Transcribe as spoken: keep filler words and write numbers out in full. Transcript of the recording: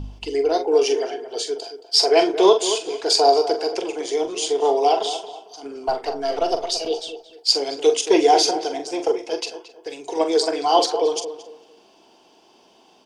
equilibrar ecològicament la ciutat. Sabem tots que s'ha detectat transmissions irregulars en mercat negre de parcel·les. Sabem tots que hi ha assentaments d'infrahabitatge. Tenim colònies d'animals que poden...